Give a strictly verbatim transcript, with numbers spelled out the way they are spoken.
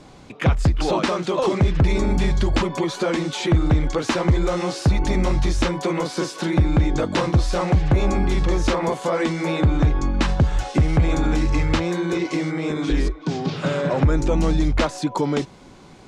I cazzi tuoi. Soltanto oh. con i dindi tu qui puoi stare in chillin'. Persi a Milano City non ti sentono se strilli. Da quando siamo bimbi pensiamo a fare i milli. I milli, i milli, i milli eh. Aumentano gli incassi come